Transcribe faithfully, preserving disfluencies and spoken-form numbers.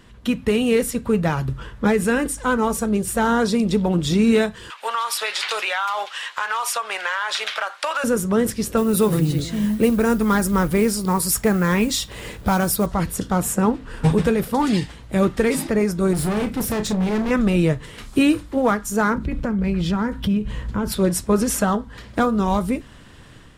que tem esse cuidado. Mas antes, a nossa mensagem de bom dia, o nosso editorial, a nossa homenagem para todas as mães que estão nos ouvindo. Lembrando mais uma vez os nossos canais para a sua participação. O telefone é o três três dois oito, sete seis seis seis. E o WhatsApp também já aqui à sua disposição é o nove